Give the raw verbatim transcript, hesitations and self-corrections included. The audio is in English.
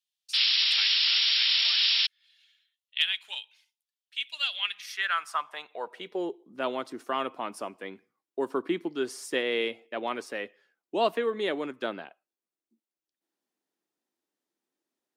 And I quote, people that wanted to shit on something, or people that want to frown upon something, or for people to say, that want to say, well, if it were me, I wouldn't have done that.